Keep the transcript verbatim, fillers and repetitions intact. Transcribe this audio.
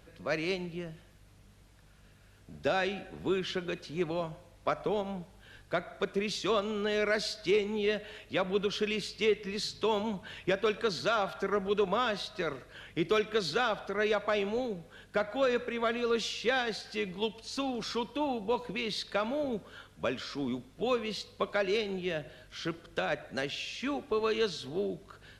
творенье. Дай вышагать его, потом, как потрясенное растение, я буду шелестеть листом. Я только завтра буду мастер, и только завтра я пойму, какое привалило счастье глупцу, шуту, бог весть кому, большую повесть поколенья шептать, нащупывая звук